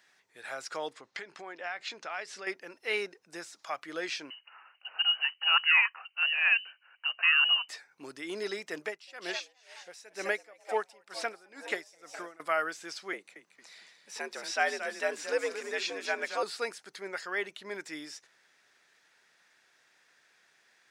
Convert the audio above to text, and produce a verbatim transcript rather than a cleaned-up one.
It has called for pinpoint action to isolate and aid this population. Modi'in Illit and Beit Shemesh are said to make up fourteen percent of the new cases of coronavirus this week. The center cited the dense living conditions and the close links between the Haredi communities